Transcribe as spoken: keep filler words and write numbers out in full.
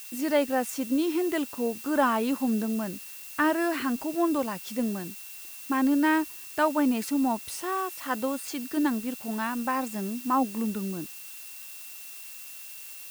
जिरायग्रा सीटनि हेन्डेलखौ गोरायै हमदोंमोन आरो हांखौ बन्द लाखिदोंमोन, मानोना दावबायनाय समाव फिसा साद' सीट गोनां बिरखंआ बारजों मावग्लुंदोंमोन।